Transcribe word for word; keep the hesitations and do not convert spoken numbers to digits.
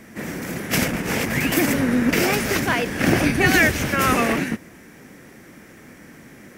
Nice to fight. Killer snow.